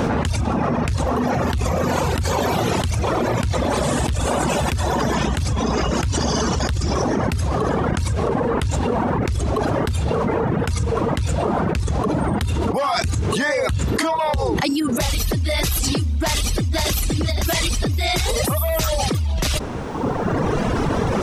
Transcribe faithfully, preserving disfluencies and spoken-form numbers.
What? Yeah, come on. Are you ready for this? Are you ready for this? Ready for this?